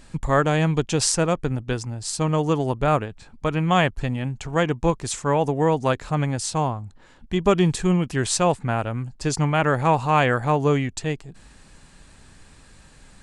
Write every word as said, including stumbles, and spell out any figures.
In part I am but just set up in the business, so know little about it, but in my opinion, to write a book is for all the world like humming a song. Be but in tune with yourself, madam, 'tis no matter how high or how low you take it.